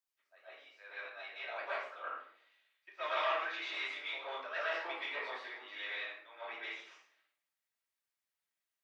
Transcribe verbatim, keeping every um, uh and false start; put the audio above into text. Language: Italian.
Si trovano al tredicesimi con tre sconfitte consecutive, numeri benissimi.